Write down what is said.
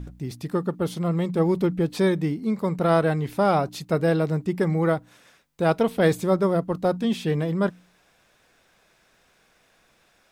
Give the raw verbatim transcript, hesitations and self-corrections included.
artistico che personalmente ho avuto il piacere di incontrare anni fa a Cittadella d'Antiche Mura Teatro Festival, dove ha portato in scena il Mar-